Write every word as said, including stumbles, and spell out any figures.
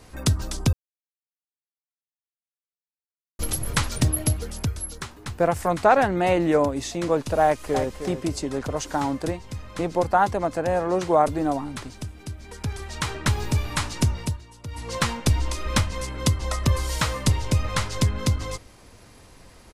Per affrontare al meglio i single track okay. tipici del cross country è importante mantenere lo sguardo in avanti.